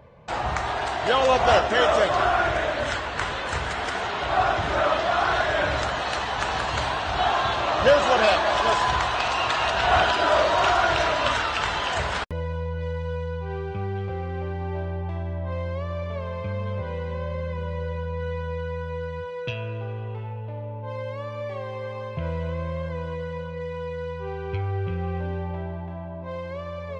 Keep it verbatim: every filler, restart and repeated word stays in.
Y'all up there, pay attention. Here's what happened. Listen.